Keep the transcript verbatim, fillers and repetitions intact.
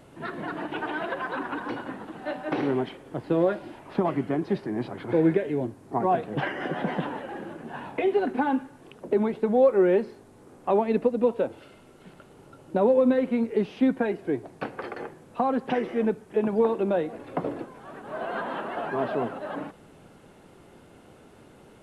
Thank you very much. That's all right. I feel like a dentist in this, actually. Well, we'll get you one. Right. right. Into the pan in which the water is, I want you to put the butter. Now, what we're making is choux pastry. Hardest pastry in the, in the world to make. Nice one.